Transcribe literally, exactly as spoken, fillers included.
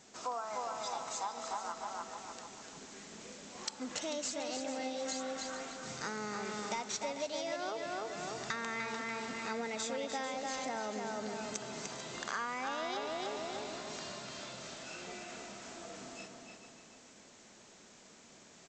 Okay, so anyways, um, that's the video. I I want to show you guys. So I